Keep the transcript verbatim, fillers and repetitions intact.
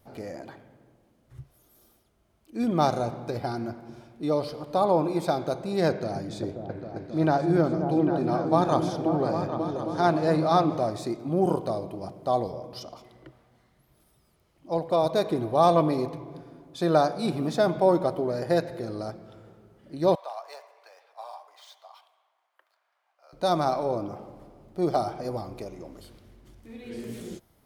Ymmärrättehän, jos talon isäntä tietäisi, minä yön tuntina varas tulee, hän ei antaisi murtautua talonsa. Olkaa tekin valmiit, sillä ihmisen poika tulee hetkellä, jota ette aavista. Tämä on pyhä evankeliumi.